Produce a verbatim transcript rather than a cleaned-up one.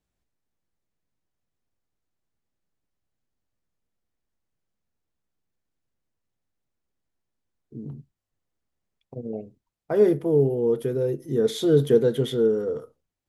嗯。哦，还有一部我觉得也是觉得就是